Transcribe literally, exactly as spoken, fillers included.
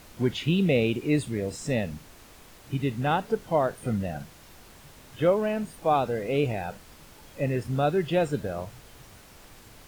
which he made Israel sin. He did not depart from them. Joram's father Ahab and his mother Jezebel